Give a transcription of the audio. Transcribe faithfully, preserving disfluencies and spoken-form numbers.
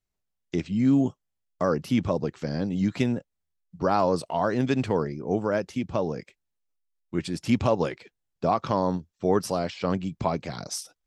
if you are a TeePublic fan, you can browse our inventory over at TeePublic, which is teepublic.com forward slash Sean Geek Podcast.